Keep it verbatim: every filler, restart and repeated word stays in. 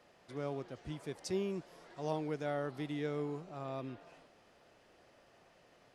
As well with the P fifteen, along with our video um,